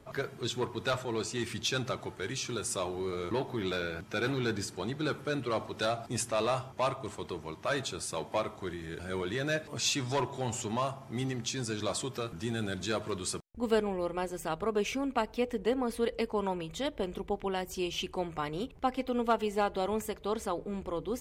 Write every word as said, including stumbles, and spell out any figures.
că își vor putea folosi eficient acoperișurile sau locurile, terenurile disponibile pentru a putea instala parcuri fotovoltaice sau parcuri eoliene și vor consuma minim cincizeci la sută din energia produsă. Guvernul urmează să aprobe și un pachet de măsuri economice pentru populație și companii. Pachetul nu va viza doar un sector sau un produs,